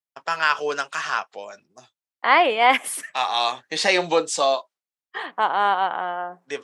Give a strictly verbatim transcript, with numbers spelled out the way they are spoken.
pangako ng kahapon. Ay, yes. Oo. Yung siya yung bunso. Oo, oo. Di